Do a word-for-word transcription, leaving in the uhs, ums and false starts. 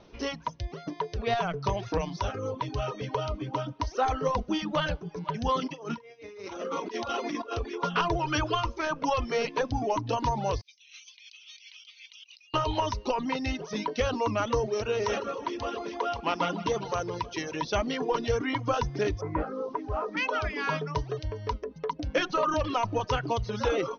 state where I come from. Saro wiwa wiwa wiwa. Saro wiwa. Iwo njole. Saro wiwa wiwa wiwa. Awo me one febo me ebu autonomous. Autonomous community kenu na lo were. Manande manu chere. Shami wonye River State. It's a room na Port Harcourt today.